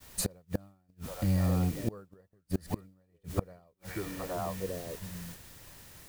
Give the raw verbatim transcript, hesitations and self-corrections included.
that I've done, and Word Records is getting ready to put out, put out, put out